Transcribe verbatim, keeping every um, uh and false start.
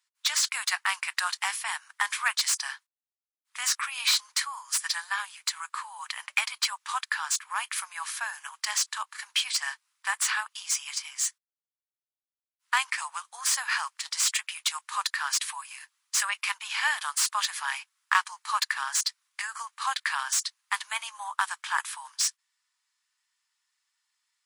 Just go to anchor dot f m and register. There's creation tools that allow you to record and edit your podcast right from your phone or desktop computer. That's how easy it is. Anchor will also help to distribute your podcast for you, so it can be heard on Spotify, Apple Podcast, Google Podcast, and many more other platforms.